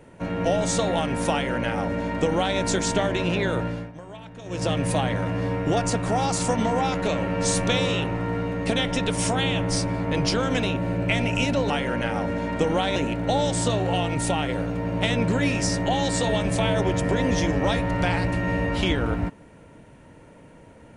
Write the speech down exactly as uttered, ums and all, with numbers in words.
Also on fire now. The riots are starting here. Morocco is on fire. What's across from Morocco? Spain, connected to France and Germany and Italy now. The riot also on fire. And Greece also on fire, which brings you right back here.